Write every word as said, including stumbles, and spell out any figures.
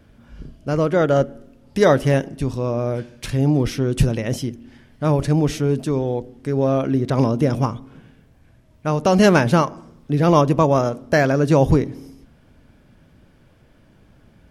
来到这儿的第二天就和陈牧师取得联系，然后陈牧师就给我李长老的电话，然后当天晚上李长老就把我带来了教会。